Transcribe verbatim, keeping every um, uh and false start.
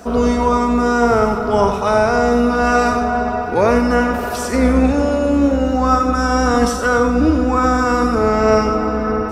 وما طحاها ونفس وما سواها